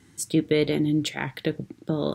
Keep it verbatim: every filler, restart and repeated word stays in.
stupid and intractable